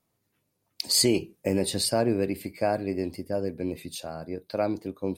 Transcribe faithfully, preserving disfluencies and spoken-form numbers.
Sì, è necessario verificare l'identità del beneficiario tramite il configurare